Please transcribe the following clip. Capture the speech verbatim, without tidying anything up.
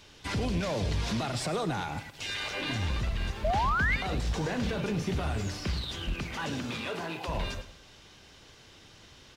Un nou Barcelona. Els quaranta principals. El millor del pop.